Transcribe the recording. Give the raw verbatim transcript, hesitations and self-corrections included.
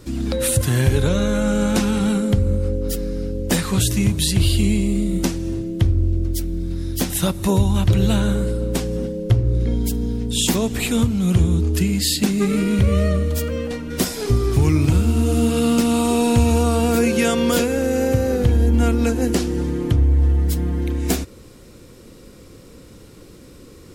Φτερά έχω στην ψυχή, θα πω απλά σ' όποιον ρωτήσει. Πολλά για μένα λες,